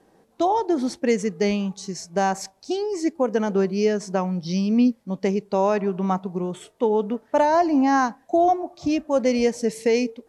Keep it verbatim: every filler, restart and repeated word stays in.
Todos os presidentes das quinze coordenadorias da Undime, no território do Mato Grosso todo, para alinhar como que poderia ser feito